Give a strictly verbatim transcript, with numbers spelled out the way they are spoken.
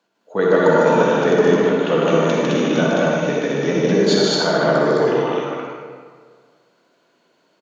Juega como delantero y actualmente milita en Independiente San Carlos de Bolívar.